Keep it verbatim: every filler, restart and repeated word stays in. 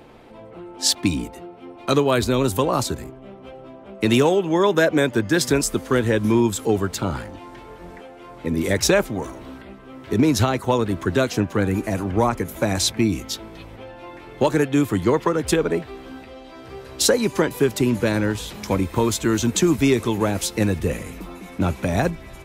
Speed, otherwise known as velocity. In the old world, that meant the distance the printhead moves over time. In the X F world, it means high-quality production printing at rocket-fast speeds. What can it do for your productivity? Say you print fifteen banners, twenty posters, and two vehicle wraps in a day. Not bad,